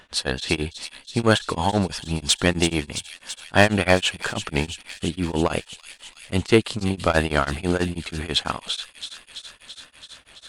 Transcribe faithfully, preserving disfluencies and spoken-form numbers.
says he. You must go home with me and spend the evening. I am to have some company that you will like. And taking me by the arm, he led me to his house.